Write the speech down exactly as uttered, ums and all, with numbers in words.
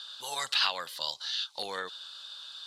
more powerful or